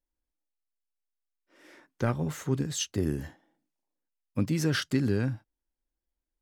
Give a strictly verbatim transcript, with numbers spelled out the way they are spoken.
Darauf wurde es still, und dieser Stille